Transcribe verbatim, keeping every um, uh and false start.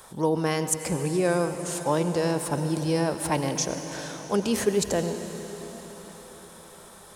Romance, Career, Freunde, Familie, Financial. Und die fülle ich dann